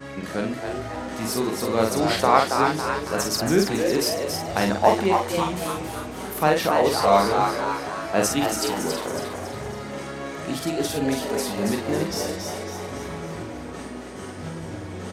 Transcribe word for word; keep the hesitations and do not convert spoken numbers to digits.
können, die so, sogar so stark sind, dass es möglich ist, eine objektiv falsche Aussage als richtig zu beurteilen. Wichtig ist für mich, dass du hier mitnimmst,